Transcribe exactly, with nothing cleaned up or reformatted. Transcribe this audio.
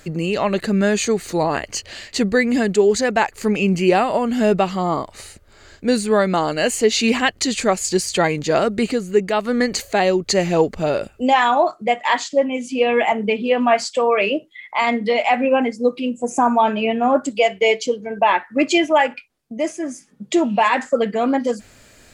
Sydney on a commercial flight to bring her daughter back from India on her behalf. Miz Romana says she had to trust a stranger because the government failed to help her. Now that Ashlyn is here and they hear my story and uh, everyone is looking for someone, you know, to get their children back, which is like, this is too bad for the government as well.